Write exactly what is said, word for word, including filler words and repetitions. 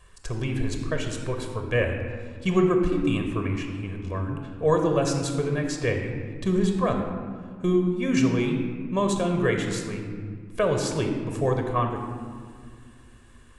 to leave his precious books for bed, he would repeat the information he had learned, or the lessons for the next day, to his brother, who usually, most ungraciously, fell asleep before the conversation.